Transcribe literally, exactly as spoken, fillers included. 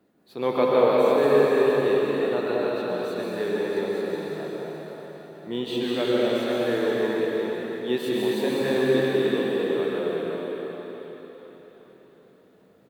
その方は聖霊であなたたちに洗礼をさせるのだ。民衆が皆洗礼を受け、イエスも洗礼を受けているので言われる。